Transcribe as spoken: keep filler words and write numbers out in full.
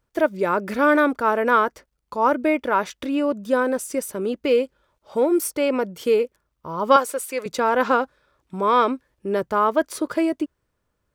अत्र व्याघ्राणां कारणात् कार्बेट् राष्ट्रियोद्यानस्य समीपे होम्स्टे मध्ये आवासस्य विचारः मां न तावत् सुखयति।